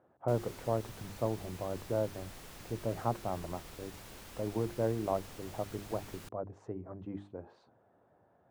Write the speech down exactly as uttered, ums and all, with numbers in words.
Herbert tried to console him by observing that if they had found the masters, they would very likely have been wetted by the sea and useless.